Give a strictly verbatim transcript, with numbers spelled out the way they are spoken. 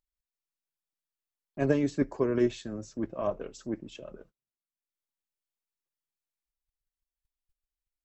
And then you see correlations with others, with each other.